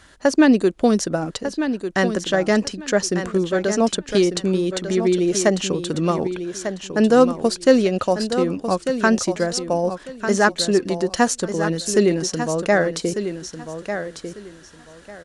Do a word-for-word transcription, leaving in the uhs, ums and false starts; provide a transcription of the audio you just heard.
has many good points about it, many good and the gigantic dress improver does not appear to me to be really essential to the mold. And though the postilion costume of the fancy dress ball is absolutely detestable in its silliness and vulgarity,